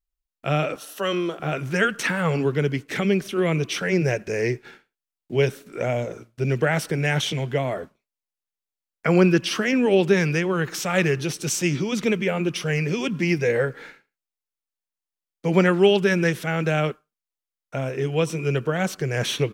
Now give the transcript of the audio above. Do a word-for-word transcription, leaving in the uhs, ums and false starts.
uh, from uh, their town were going to be coming through on the train that day with uh, the Nebraska National Guard. And when the train rolled in, they were excited just to see who was going to be on the train, who would be there. But when it rolled in, they found out uh, it wasn't the Nebraska National